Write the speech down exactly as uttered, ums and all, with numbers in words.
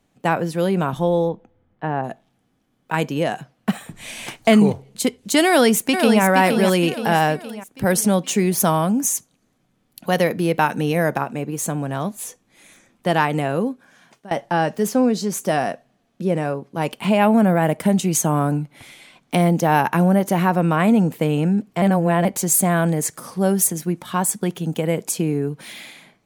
that was really my whole uh, idea. And cool. g- generally speaking, generally I write speaking, really speaking, uh, speaking, personal, true songs, whether it be about me or about maybe someone else that I know. But uh, this one was just, uh, you know, like, hey, I want to write a country song, and uh, I want it to have a mining theme, and I want it to sound as close as we possibly can get it to